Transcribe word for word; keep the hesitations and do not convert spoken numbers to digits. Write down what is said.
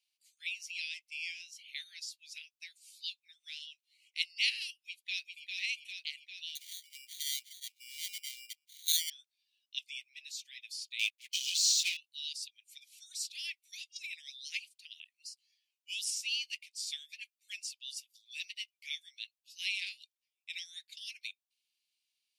crazy ideas. Harris was out there floating around, and now we've got we've got, we've got, and, uh, of the administrative state, which is just so awesome. And for the first time, probably in our lifetimes, we'll see the conservative principles of limited government play out in our economy.